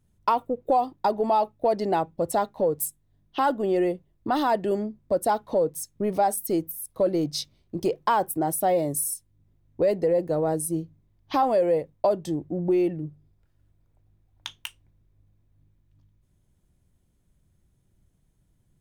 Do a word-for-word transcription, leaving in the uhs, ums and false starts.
akwụkwọ agụmakwụkwọ dị na Port Harcourt. Ha gụnyere Mahadum Port Harcourt, Rivers State College nke Arts na Science, wee dere gawazie. Ha nwere ọdụ ụgbọelu.